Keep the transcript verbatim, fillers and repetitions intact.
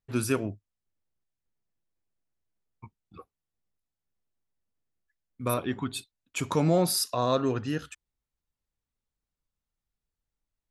de zéro. Bah écoute, tu commences à leur dire,